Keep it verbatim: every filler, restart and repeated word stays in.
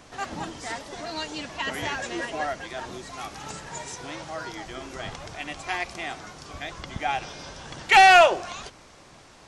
We want you to pass out, man. Too far up, you got to lose confidence. Swing harder, you're doing great. And attack him, okay? You got it. Go!